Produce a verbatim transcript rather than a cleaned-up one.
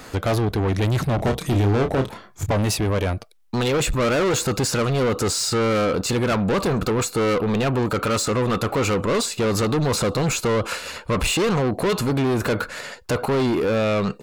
заказывают его, и для них ноу-код или лоу-код вполне себе вариант. Мне очень понравилось, что ты сравнил это с Telegram-ботами, потому что у меня был как раз ровно такой же вопрос. Я вот задумался о том, что вообще ноу-код выглядит как такой э,